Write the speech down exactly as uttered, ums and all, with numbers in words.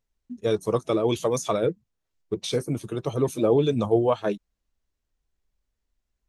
يعني اتفرجت على اول خمس حلقات. كنت شايف ان فكرته حلوه في الاول، ان هو